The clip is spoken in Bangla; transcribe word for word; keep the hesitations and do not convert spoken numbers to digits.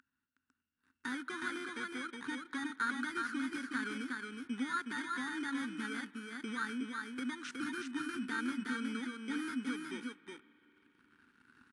অ্যালকোহলের উপর খুব কম আমদানি শুল্কের কারণে গোয়া তার কম দামের বিয়ার, ওয়াইন এবং স্পিরিটগুলির দামের জন্য উল্লেখযোগ্য।